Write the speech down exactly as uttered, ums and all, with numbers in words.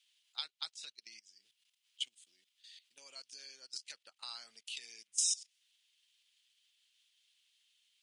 I, I took it easy, truthfully. You know what I did? I just kept an eye on the kids.